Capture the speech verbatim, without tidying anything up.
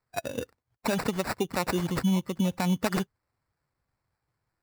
często we współpracy z różnymi podmiotami, także